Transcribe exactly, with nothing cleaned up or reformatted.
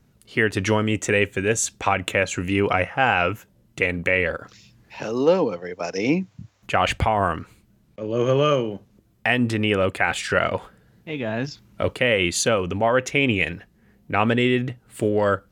Here to join me today for this podcast review, I have Dan Bayer. Hello, everybody. Josh Parham. Hello, hello. And Danilo Castro. Hey, guys. Okay, so The Mauritanian, nominated for